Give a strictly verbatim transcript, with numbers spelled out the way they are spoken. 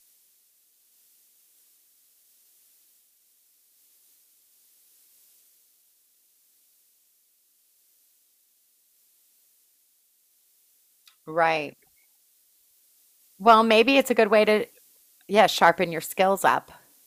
Right. Well, maybe it's a good way to, yeah, sharpen your skills up.